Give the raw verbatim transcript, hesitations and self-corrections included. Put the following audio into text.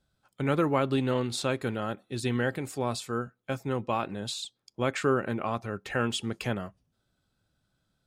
Another widely known psychonaut is the American philosopher, ethnobotanist, lecturer and author Terence McKenna.